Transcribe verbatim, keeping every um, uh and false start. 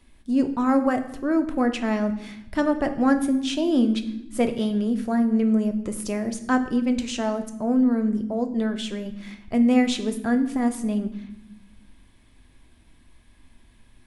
You are wet through, poor child. Come up at once and change, said Amy, flying nimbly up the stairs, up even to Charlotte's own room, the old nursery, and there she was unfastening